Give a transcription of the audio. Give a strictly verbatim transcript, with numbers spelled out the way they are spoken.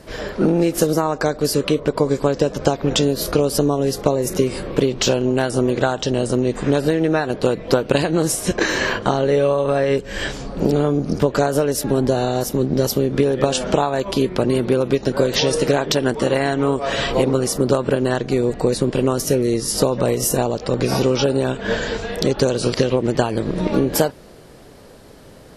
Niti sam znala kakve su ekipe, kog je kvaliteta takmičenja, skroz sam malo ispala iz tih priča, ne znam igrače, ne znam nikog, ne znam ni mene, to je, to je prednost, ali ovaj, pokazali smo da smo, da smo bili baš prava ekipa, nije bilo bitno kojih šest igrača na terenu, imali smo dobru energiju koju smo prenosili iz soba, iz sela, tog izdruženja i to je rezultiralo medaljom. Sad